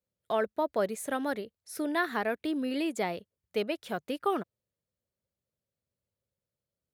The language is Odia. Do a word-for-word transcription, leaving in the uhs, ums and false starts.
ଅଳ୍ପ ପରିଶ୍ରମରେ ସୁନାହାରଟି ମିଳିଯାଏ, ତେବେ କ୍ଷତି କ'ଣ?